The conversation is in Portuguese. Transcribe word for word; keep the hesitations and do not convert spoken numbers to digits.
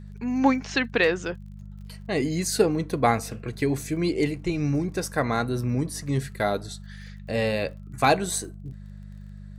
muito surpresa. É, e isso é muito massa, porque o filme ele tem muitas camadas, muitos significados, é, vários